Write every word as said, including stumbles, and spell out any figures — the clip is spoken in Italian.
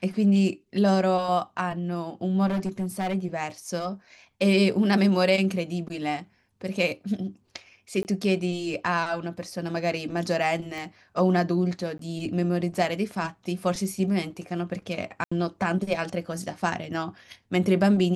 E quindi loro hanno un modo di pensare diverso e una memoria incredibile, perché se tu chiedi a una persona magari maggiorenne o un adulto di memorizzare dei fatti, forse si dimenticano perché hanno tante altre cose da fare, no? Mentre i bambini